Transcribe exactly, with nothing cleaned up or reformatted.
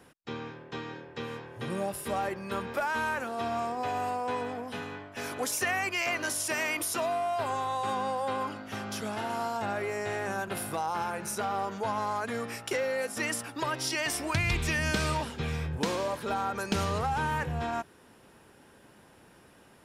We're all fighting a battle, we're singing the same song, trying to find someone who cares as much as we do. We're all climbing the ladder.